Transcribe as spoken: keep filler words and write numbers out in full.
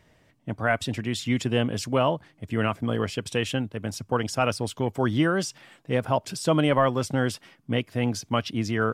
and perhaps introduce you to them as well. If you're not familiar with ShipStation, they've been supporting Side Hustle School for years. They have helped so many of our listeners make things much easier